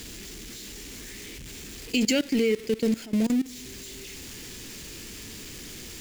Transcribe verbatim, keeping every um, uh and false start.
Идет ли Тутанхамон?